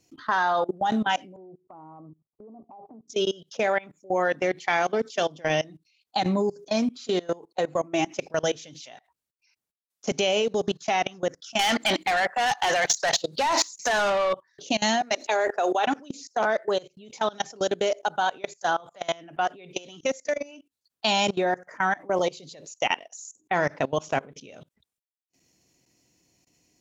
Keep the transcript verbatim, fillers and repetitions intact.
how one might move from being an F and C, caring for their child or children, and move into a romantic relationship. Today, we'll be chatting with Kim and Erica as our special guests. So, Kim and Erica, why don't we start with you telling us a little bit about yourself and about your dating history and your current relationship status. Erica, we'll start with you.